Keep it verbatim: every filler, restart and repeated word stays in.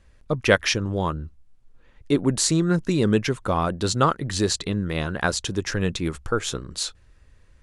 Objection one. It would seem that the image of God does not exist in man as to the Trinity of persons.